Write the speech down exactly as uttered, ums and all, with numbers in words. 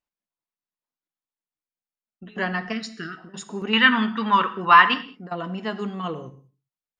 Durant aquesta descobriren un tumor ovàric de la mida d'un meló.